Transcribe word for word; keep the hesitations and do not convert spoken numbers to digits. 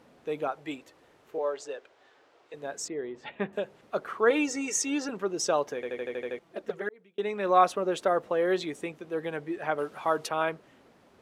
they got beat four zip in that series. A crazy season for the Celtics. At the very beginning, they lost one of their star players. You think that they're going to have a hard time.